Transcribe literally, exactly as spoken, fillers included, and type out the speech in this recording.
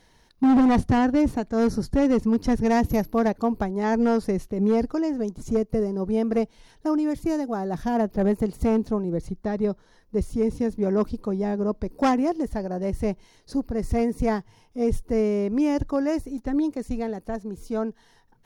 Muy buenas tardes a todos ustedes. Muchas gracias por acompañarnos este miércoles veintisiete de noviembre. La Universidad de Guadalajara, a través del Centro Universitario de Ciencias Biológico y Agropecuarias, les agradece su presencia este miércoles y también que sigan la transmisión